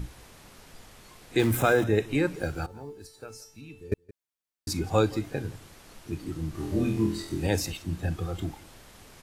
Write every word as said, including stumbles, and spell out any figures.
Im Fall der Erderwärmung ist das die Welt, die Sie heute kennen, mit ihren beruhigend gemäßigten Temperaturen.